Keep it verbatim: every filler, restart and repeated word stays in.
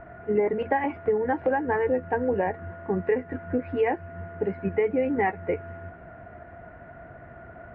La ermita es de una sola nave rectangular, con tres crujías, presbiterio y nártex.